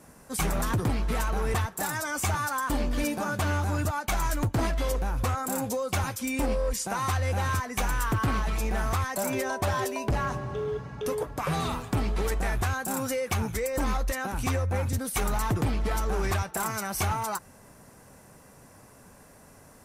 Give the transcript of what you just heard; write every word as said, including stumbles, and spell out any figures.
do seu lado. E a loira tá na sala, enquanto a ruiva tá no canto. Vamos gozar que hoje tá legalizado e não adianta ligar. Tô com pau, foi tentando recuperar o tempo que eu perdi do seu lado. E a loira tá na sala.